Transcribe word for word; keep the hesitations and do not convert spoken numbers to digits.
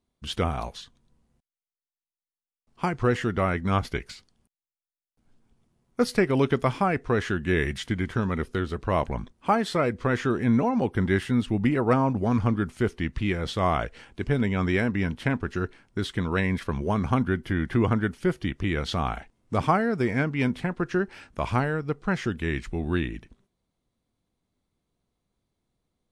Styles. High-pressure diagnostics. Let's take a look at the high-pressure gauge to determine if there's a problem. High side pressure in normal conditions will be around one hundred fifty P S I. Depending on the ambient temperature, this can range from one hundred to two hundred fifty P S I. The higher the ambient temperature, the higher the pressure gauge will read.